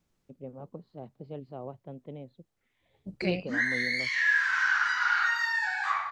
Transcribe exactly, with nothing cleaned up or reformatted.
Mi prima pues se ha especializado bastante en eso Ok. y le quedan muy bien los...